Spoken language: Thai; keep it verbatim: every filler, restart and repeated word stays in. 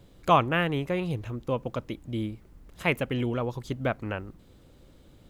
ก่อนหน้านี้ก็ยังเห็นทำตัวปกติดีใครจะไปรู้แล้วว่าเขาคิดแบบนั้น